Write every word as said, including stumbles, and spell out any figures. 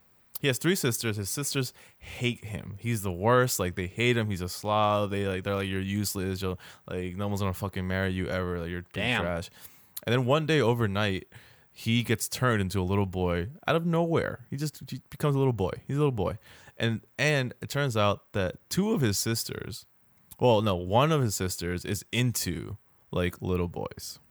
he has three sisters. His sisters hate him. He's the worst. Like, they hate him. He's a slob. They like they're like, you're useless. You're like, no one's gonna fucking marry you ever. Like, you're Damn. trash. And then one day overnight, he gets turned into a little boy out of nowhere. He just he becomes a little boy. He's a little boy. And and it turns out that two of his sisters, well, no, one of his sisters is into like little boys.